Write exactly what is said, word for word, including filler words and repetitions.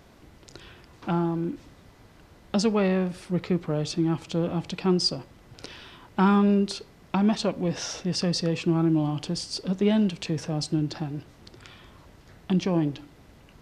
um, as a way of recuperating after, after cancer. And I met up with the Association of Animal Artists at the end of two thousand ten and joined.